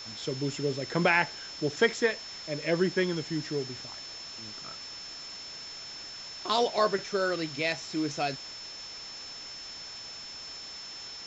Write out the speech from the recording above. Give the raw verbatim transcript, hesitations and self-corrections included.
And so Booster Gold's like, come back, we'll fix it, and everything in the future will be fine. Okay. I'll arbitrarily guess Suicide